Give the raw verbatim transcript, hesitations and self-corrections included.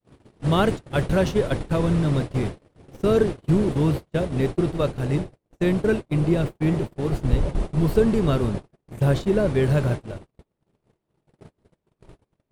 मार्च अठराशे अठ्ठावन्न मध्ये सर ह्यू रोजच्या नेतृत्वाखालील सेंट्रल इंडिया फील्ड फोर्सने मुसंडी मारून झाशीला वेढा घातला.